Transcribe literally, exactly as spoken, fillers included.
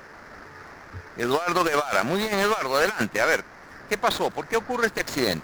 Eduardo Guevara. Muy bien, Eduardo, adelante. A ver, ¿qué pasó? ¿Por qué ocurre este accidente?